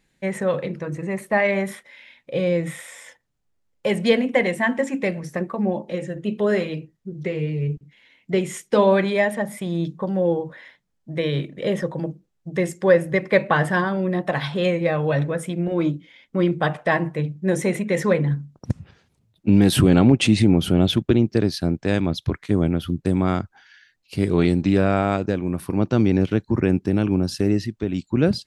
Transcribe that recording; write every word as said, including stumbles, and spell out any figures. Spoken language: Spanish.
Eso, entonces esta es, es, es bien interesante si te gustan como ese tipo de, de, de historias, así como de eso, como después de que pasa una tragedia o algo así muy, muy impactante. No sé si te suena. Me suena muchísimo, suena súper interesante además porque, bueno, es un tema que hoy en día de alguna forma también es recurrente en algunas series y películas